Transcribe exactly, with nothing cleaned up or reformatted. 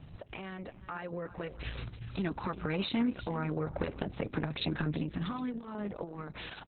and I work with, you know, corporations, or I work with, let's say, production companies in Hollywood, or